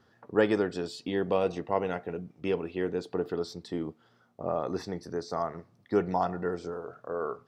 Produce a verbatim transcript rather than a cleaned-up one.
regular just earbuds, you're probably not going to be able to hear this, but if you're listening to uh, listening to this on good monitors or, or